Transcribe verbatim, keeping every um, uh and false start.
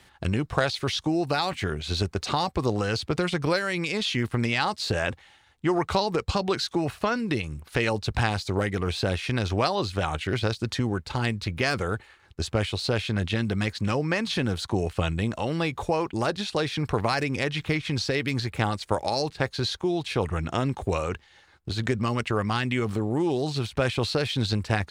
A new press for school vouchers is at the top of the list, but there's a glaring issue from the outset. You'll recall that public school funding failed to pass the regular session as well as vouchers, as the two were tied together. The special session agenda makes no mention of school funding, only, quote, legislation providing education savings accounts for all Texas school children, unquote. This is a good moment to remind you of the rules of special sessions in Texas.